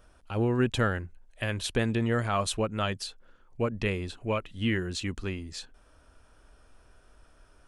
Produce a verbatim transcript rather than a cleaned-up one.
I will return, and spend in your house what nights, what days, what years you please.